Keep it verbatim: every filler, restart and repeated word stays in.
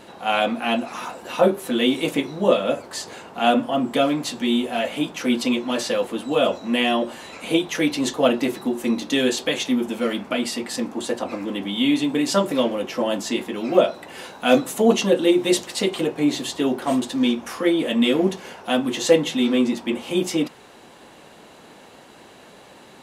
Um, and hopefully, if it works, um, I'm going to be uh, heat treating it myself as well. Now, heat treating is quite a difficult thing to do, especially with the very basic, simple setup I'm going to be using, but it's something I want to try and see if it'll work. Um, fortunately, this particular piece of steel comes to me pre-annealed, um, which essentially means it's been heated